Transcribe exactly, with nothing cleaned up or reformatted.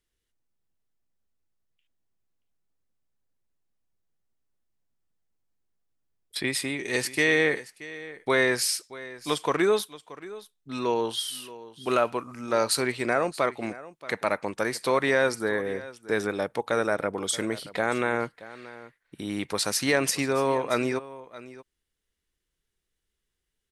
Sí, sí, es que, pues, los corridos, los, la- las originaron para como que para contar historias de, desde la época de la Revolución Mexicana y pues así han sido, han ido